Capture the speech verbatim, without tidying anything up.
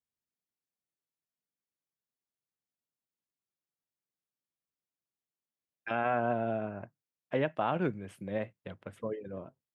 ああ。あ、やっぱあるんですね。やっぱそういうのは。